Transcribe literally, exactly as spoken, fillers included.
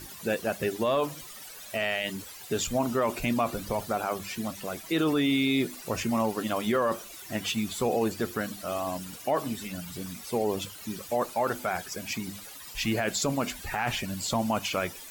that, that they love. And this one girl came up and talked about how she went to like Italy, or she went over, you know, Europe, and she saw all these different um, art museums and saw all those these art artifacts, and she she had so much passion and so much like